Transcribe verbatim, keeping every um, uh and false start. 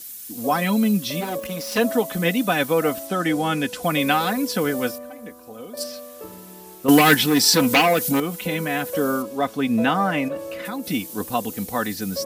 Wyoming G O P Central Committee by a vote of thirty-one to twenty-nine, so it was kind of close. The largely symbolic move came after roughly nine county Republican parties in the state